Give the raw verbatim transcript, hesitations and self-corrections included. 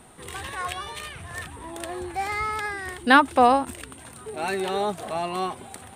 Napa? Ayo, kalau